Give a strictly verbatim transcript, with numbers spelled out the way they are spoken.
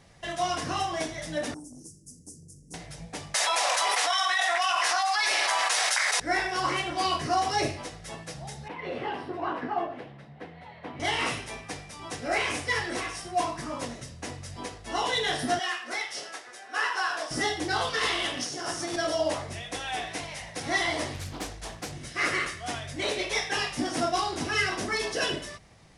Grandma had to walk holy. Betty has to walk holy. Yeah. The rest of them has to walk holy. Holiness without which, my Bible said, no man shall see the Lord. Amen. Hey. Need to get back to some old time preaching.